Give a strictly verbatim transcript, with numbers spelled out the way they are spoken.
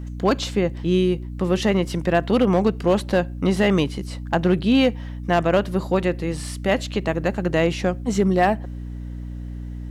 в почве и повышение температуры могут просто не заметить. А другие, наоборот, выходят из спячки тогда, когда еще Земля